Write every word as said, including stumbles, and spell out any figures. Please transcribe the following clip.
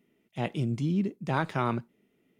at indeed.com